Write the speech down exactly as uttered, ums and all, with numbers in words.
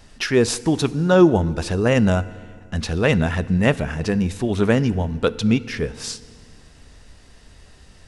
Trias thought of no one but Helena, and Helena had never had any thought of anyone but Demetrius.